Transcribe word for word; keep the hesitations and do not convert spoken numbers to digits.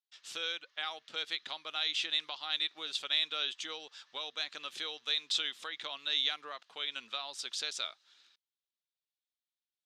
Third, Our Perfect Combination. In behind it was Fernando's Jewel. Well back in the field then to Freak on Knee, Yonder Up Queen and Val's Successor.